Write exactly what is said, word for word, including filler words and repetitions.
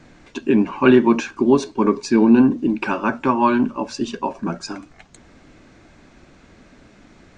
in Hollywood-Großproduktionen in Charakterrollen auf sich aufmerksam.